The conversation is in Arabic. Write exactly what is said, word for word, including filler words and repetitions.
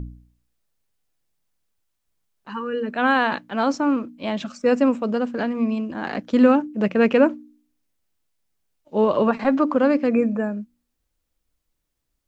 هقول لك، انا انا اصلا يعني شخصياتي المفضله في الانمي مين؟ آه، كيلوا ده كده كده. و- وبحب كورابيكا جدا.